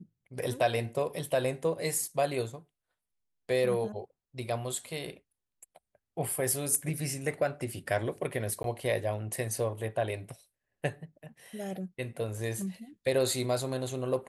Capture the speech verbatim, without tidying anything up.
El Ujú, talento, el talento es valioso, ujú, pero digamos que uf, eso es difícil de cuantificarlo porque no es como que haya un sensor de talento. claro. Entonces, Ujú, pero sí más o menos uno lo